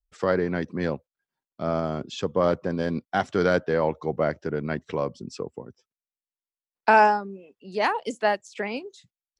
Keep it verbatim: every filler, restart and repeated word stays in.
Friday night meal, uh, Shabbat, and then after that they all go back to the nightclubs and so forth. Um, yeah, is that strange?